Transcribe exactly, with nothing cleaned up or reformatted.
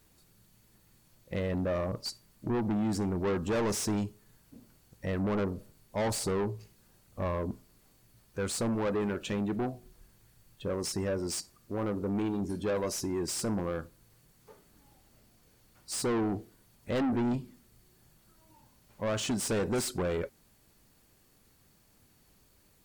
And uh, we'll be using the word jealousy, and one of also, um, they're somewhat interchangeable. Jealousy has this, one of the meanings of jealousy is similar. So envy, or I should say it this way,